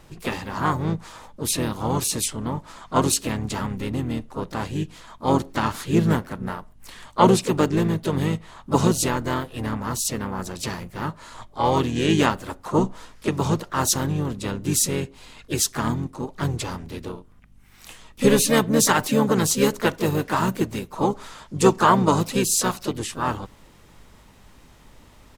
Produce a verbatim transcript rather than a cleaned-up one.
کہہ رہا ہوں اسے غور سے سنو اور اس کے انجام دینے میں کوتاہی اور تاخیر نہ کرنا، اور اس کے بدلے میں تمہیں بہت زیادہ انعامات سے نوازا جائے گا۔ اور یہ یاد رکھو کہ بہت آسانی اور جلدی سے اس کام کو انجام دے دو۔ پھر اس نے اپنے ساتھیوں کو نصیحت کرتے ہوئے کہا کہ دیکھو، جو کام بہت ہی سخت و دشوار ہو